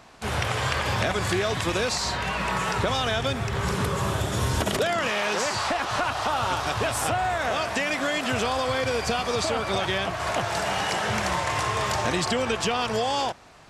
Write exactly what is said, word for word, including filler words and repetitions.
Evan Field for this. Come on, Evan. There it is. Yes, sir. Well, Danny Granger's all the way to the top of the circle again. And he's doing the John Wall.